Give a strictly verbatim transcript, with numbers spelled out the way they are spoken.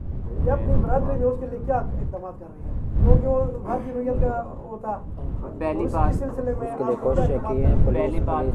ये अपनी बरादरी में उसके लिए क्या इकदाम कर रही है, क्योंकि वो भारतीय नोयत का वो था पहली बात, इस सिलसिले में पहली बात